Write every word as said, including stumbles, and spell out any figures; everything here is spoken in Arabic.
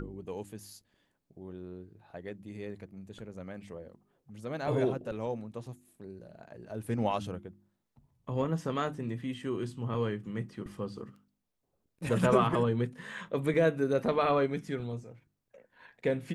وذا اوفيس والحاجات دي هي اللي كانت منتشره زمان شويه، مش زمان قوي، هو حتى اللي هو منتصف ال ال- ألفين وعشرة كده. هو انا سمعت ان في شو اسمه هواي ميت يور فازر، ده تبع هواي ميت، بجد ده تبع هواي ميت يور مازر. كان في